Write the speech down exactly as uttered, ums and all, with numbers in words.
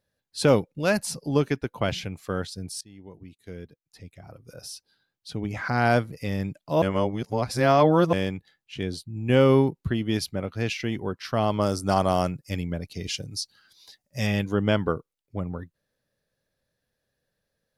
So let's look at the question first and see what we could take out of this. So we have an and she has no previous medical history or trauma, is not on any medications. And remember, when we're